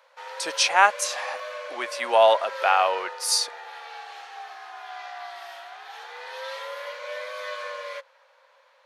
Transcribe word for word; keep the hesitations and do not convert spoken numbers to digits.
to chat with you all about